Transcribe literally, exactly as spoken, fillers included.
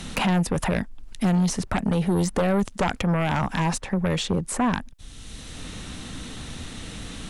hands with her, and Missus Putney, who was there with Doctor Morrell, asked her where she had sat.